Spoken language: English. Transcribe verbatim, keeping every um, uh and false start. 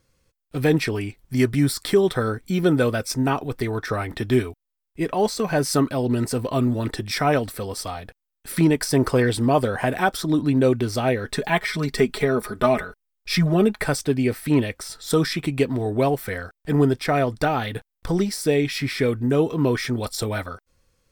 Eventually, the abuse killed her, even though that's not what they were trying to do. It also has some elements of unwanted child filicide. Phoenix Sinclair's mother had absolutely no desire to actually take care of her daughter. She wanted custody of Phoenix so she could get more welfare, and when the child died, police say she showed no emotion whatsoever.